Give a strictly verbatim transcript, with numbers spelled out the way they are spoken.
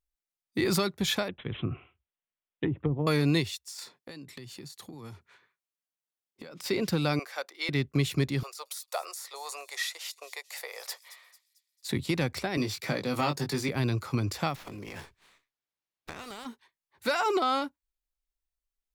Ihr sollt Bescheid wissen. Ich bereue nichts. Endlich ist Ruhe. Jahrzehntelang hat Edith mich mit ihren substanzlosen Geschichten gequält. Zu jeder Kleinigkeit erwartete sie einen Kommentar von mir. »Werner? Werner!«